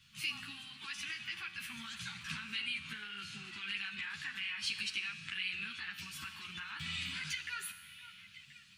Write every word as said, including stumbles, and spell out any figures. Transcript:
Fiind cu costurile de foarte frumos. Am venit uh, cu colega mea care a și câștigat premiul care a fost acordat. Încercăm să